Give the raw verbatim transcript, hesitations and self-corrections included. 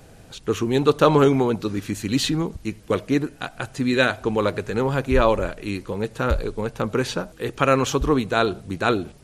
Resumiendo, estamos en un momento dificilísimo y cualquier actividad como la que tenemos aquí ahora y con esta, con esta empresa es para nosotros vital, vital.